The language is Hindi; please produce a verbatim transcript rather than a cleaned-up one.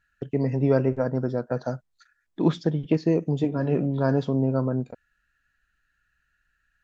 करके मेहंदी वाले गाने बजाता था। तो उस तरीके से मुझे गाने गाने सुनने का मन